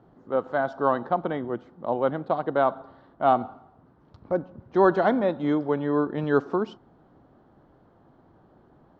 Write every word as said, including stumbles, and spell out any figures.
a fast-growing company, which I'll let him talk about. Um, but George, I met you when you were in your first